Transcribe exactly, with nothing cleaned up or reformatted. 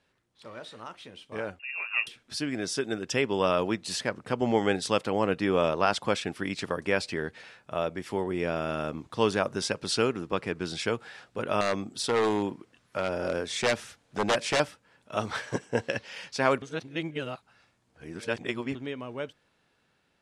So that's an auction spot. Yeah. Speaking of sitting at the table, uh, we just have a couple more minutes left. I want to do a last question for each of our guests here uh, before we um, close out this episode of the Buckhead Business Show. But um, so, uh, Chef, the Nut Chef. Um, so how would me and my web?